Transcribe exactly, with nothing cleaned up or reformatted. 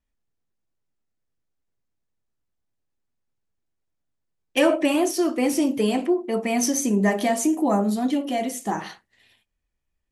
Eu penso, eu penso em tempo, eu penso assim, daqui a cinco anos, onde eu quero estar?